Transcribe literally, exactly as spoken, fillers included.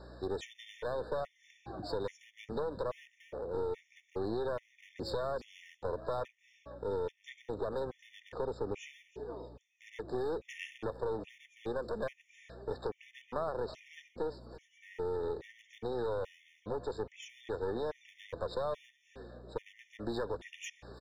granja se le mandó un trabajo que pudiera realizar y aportar eh, técnicamente mejor solución, que los productores pudieran tener estructuras más resistentes. Eh, he tenido muchos episodios de viento en el pasado, en Villa Constitución.